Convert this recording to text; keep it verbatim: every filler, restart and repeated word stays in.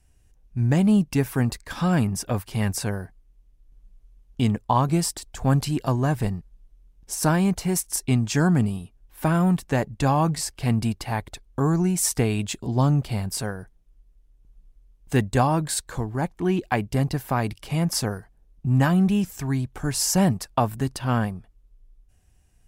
Many different kinds of cancer. In August twenty eleven, scientists in Germany found that dogs can detect early-stage lung cancer. The dogs correctly identified cancer ninety-three percent of the time.